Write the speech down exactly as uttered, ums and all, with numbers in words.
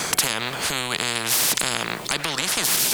Tim, who is, um, I believe he's